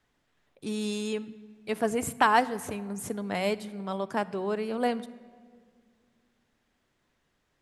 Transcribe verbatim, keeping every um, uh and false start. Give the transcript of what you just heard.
E eu fazia estágio, assim, no ensino médio, numa locadora, e eu lembro